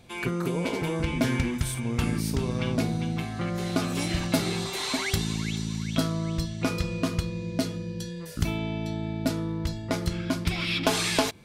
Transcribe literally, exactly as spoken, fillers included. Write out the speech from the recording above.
какого-нибудь смысла.